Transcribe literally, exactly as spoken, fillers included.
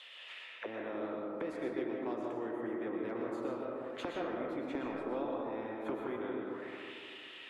And uh, basically a big repository for you to be able to download stuff. Check out our YouTube channel as well, and feel free to